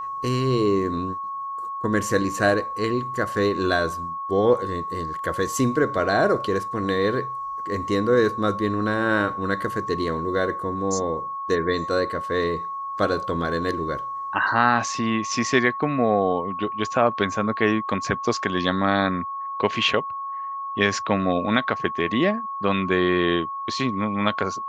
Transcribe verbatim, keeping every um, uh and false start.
eh, comercializar el café, las bo- el, el café sin preparar o quieres poner, entiendo, es más bien una, una cafetería, un lugar como de venta de café para tomar en el lugar. Ajá, sí, sí sería como, yo, yo estaba pensando que hay conceptos que le llaman coffee shop y es como una cafetería donde, pues sí, ¿no? una, cas-